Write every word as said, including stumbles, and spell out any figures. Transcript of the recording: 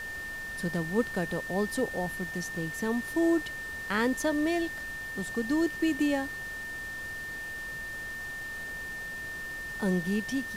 So the woodcutter also offered the snake some food and some milk. उसको दूध भी दिया. अंगीठी